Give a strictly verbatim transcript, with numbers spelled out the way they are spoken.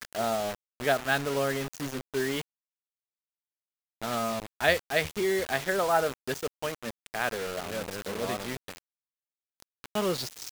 Uh, we got Mandalorian season three. Um, I I hear I heard a lot of disappointment chatter around yeah, this. What did you think? I thought it was just